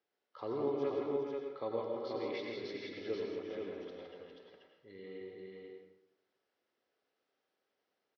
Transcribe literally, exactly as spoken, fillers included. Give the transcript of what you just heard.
Kalın olacak, olacak. Kabartması ve işlemesi hiç güzel olacak arkadaşlar. Ee,